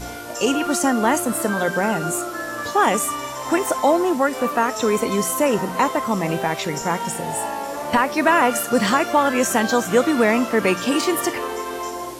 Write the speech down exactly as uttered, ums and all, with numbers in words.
eighty percent less than similar brands. Plus, Quince only works with factories that use safe and ethical manufacturing practices. Pack your bags with high-quality essentials you'll be wearing for vacations to come.